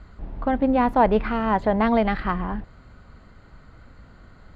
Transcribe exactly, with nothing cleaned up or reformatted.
คุณอภิญญาสวัสดีค่ะเชิญนั่งเลยนะคะ